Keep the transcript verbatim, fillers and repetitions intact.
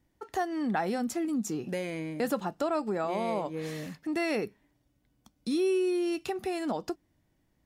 핫한 라이언 챌린지에서 네. 봤더라고요. 예, 예. 근데 이 캠페인은 어떻게